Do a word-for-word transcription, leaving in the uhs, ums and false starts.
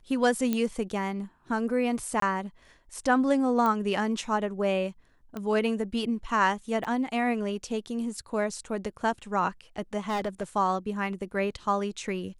He was a youth again, hungry and sad, stumbling along the untrodden way, avoiding the beaten path, yet unerringly taking his course toward the cleft rock at the head of the fall behind the great holly tree.